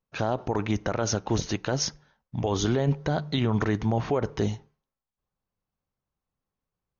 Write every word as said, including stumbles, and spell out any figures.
marcada por guitarras acústicas, voz lenta y un ritmo fuerte.